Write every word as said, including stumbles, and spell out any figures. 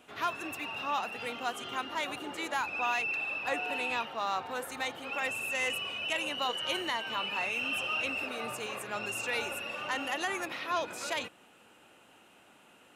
help them to be part of the Green Party campaign. We can do that by opening up our policy-making processes, getting involved in their campaigns, in communities and on the streets, and, and letting them help shape